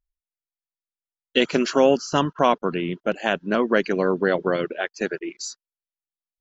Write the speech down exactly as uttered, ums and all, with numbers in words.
It controlled some property but had no regular railroad activities.